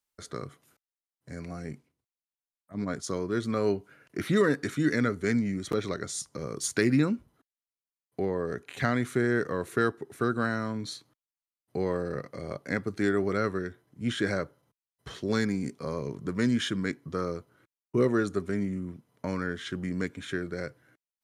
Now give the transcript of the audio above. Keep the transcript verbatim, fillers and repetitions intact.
stuff. And like, I'm like, so there's no, if you're in, if you're in a venue, especially like a, a stadium or county fair or fair fairgrounds or uh, amphitheater, whatever, you should have plenty of, the venue should make the, whoever is the venue owner should be making sure that